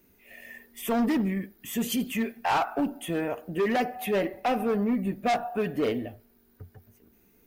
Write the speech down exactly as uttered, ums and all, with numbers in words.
Son début se situe à hauteur de l'actuelle avenue du Papedel.